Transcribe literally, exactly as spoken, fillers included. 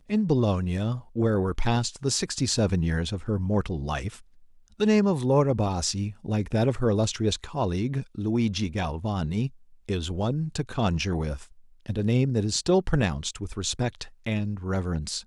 In Bologna, where were passed the sixty-seven years of her mortal life, the name of Laura Bassi, like that of her illustrious colleague Luigi Galvani, is one to conjure with, and a name that is still pronounced with respect and reverence.